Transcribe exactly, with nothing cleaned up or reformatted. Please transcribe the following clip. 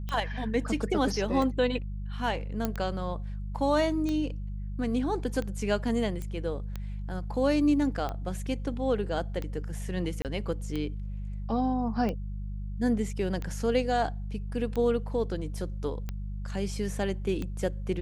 はい、もうめっちゃ来てますよ、本当に。はい、なんかあの公園に、まあ、日本とちょっと違う感じなんですけど、あの公園になんかバスケットボールがあったりとかするんですよね、こっち。ああ、はい。なんですけど、なんかそれがピックルボールコートにちょっと回収されていっちゃってる